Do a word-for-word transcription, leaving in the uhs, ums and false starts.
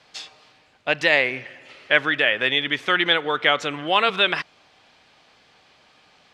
a day, every day. They need to be thirty-minute workouts, and one of them